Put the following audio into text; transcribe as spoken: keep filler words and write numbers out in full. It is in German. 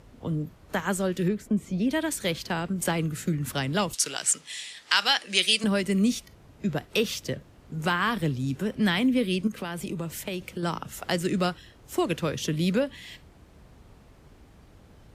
Und da sollte höchstens jeder das Recht haben, seinen Gefühlen freien Lauf zu lassen. Aber wir reden heute nicht über echte, wahre Liebe. Nein, wir reden quasi über Fake Love, also über vorgetäuschte Liebe.